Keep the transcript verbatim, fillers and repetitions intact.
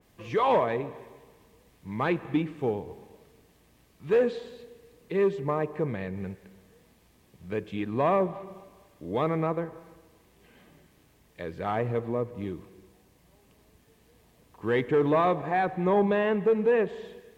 joy might be full. This is my commandment, that ye love one another as I have loved you. Greater love hath no man than this,